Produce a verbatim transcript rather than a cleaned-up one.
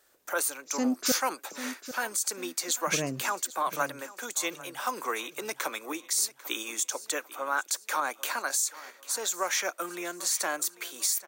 President Donald Trump plans to meet his Russian counterpart Vladimir Putin in Hungary in the coming weeks. The E U's top diplomat, Kaja Kallas, says Russia only understands peace